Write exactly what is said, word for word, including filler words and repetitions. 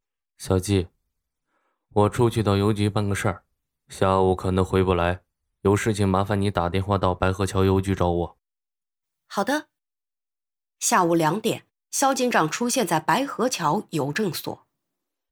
小季，我出去到邮局办个事儿，下午可能回不来，有事情麻烦你打电话到白河桥邮局找我。好的。下午两点，肖警长出现在白河桥邮政所。